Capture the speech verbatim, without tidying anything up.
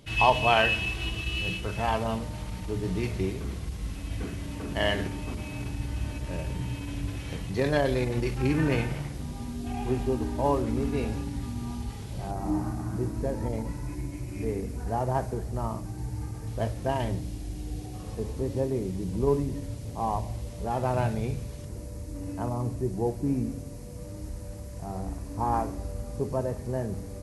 offered prasadam to the deity, and uh, generally in the evening we should hold meeting uh, discussing the Radha Krishna pastimes, especially the glories of Radharani amongst the gopis, uh, her super excellence